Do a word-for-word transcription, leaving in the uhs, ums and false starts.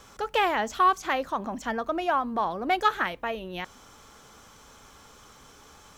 ก็แกชอบใช้ของของฉันแล้วก็ไม่ยอมบอกแล้วแม่งก็หายไปอย่างเงี้ย